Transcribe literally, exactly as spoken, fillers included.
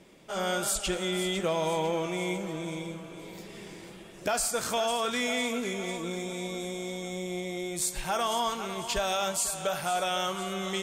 است که ایرانی دست خالی است، هر آن کس به حرم